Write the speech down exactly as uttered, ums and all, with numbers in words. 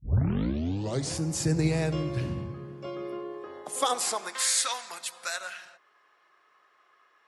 License in the end. I found something so much better.